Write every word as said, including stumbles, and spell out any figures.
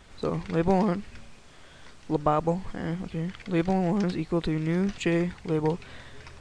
So label one, label, eh, okay, label one is equal to new j label